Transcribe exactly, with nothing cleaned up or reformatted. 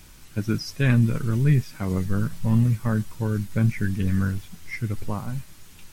As it stands at release, however, only hardcore adventure gamers should apply.